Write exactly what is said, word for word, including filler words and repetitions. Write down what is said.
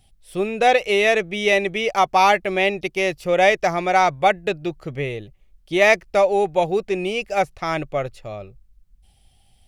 सुन्दर एयरबीएनबी अपार्टमेंटकेँ छोड़ैत हमरा बड्ड दुख भेल किएक तऽ ओ बहुत नीक स्थान पर छल।